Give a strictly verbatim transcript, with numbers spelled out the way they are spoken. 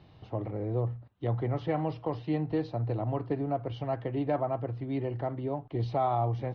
a su alrededor. Y aunque no seamos conscientes, ante la muerte de una persona querida van a percibir el cambio que esa ausencia